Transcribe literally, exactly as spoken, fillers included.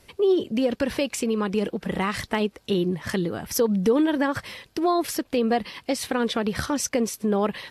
Nie deur perfeksie nie, maar deur opregtheid en geloof. So op donderdag twaalf September is François die gaskunstenaar